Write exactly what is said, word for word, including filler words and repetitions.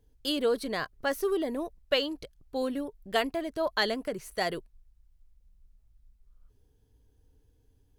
ఈ రోజున పశువులను పెయింట్, పూలు, గంటలతో అలంకరిస్తారు.